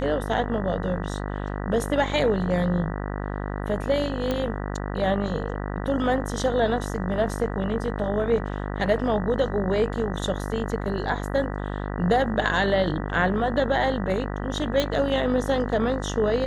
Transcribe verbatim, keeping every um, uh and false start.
كده، وساعات ما بقدرش، بس بحاول يعني. فتلاقي ايه يعني، طول ما انت شاغله نفسك بنفسك وان انت تطوري حاجات موجوده جواكي وفي شخصيتك الاحسن، ده بقى على ال- على المدى بقى البعيد، مش البعيد قوي يعني، مثلا كمان شويه